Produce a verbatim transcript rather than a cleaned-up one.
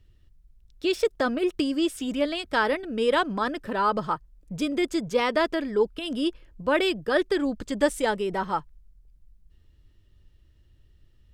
किश तमिल टीवी सीरियलें कारण मेरा मन खराब हा जिं'दे च जैदातर लोकें गी बड़े गलत रूप च दस्सेआ गेदा हा।